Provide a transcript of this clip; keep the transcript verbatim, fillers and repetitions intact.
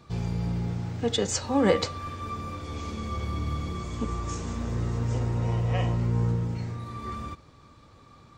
Richard's horrid.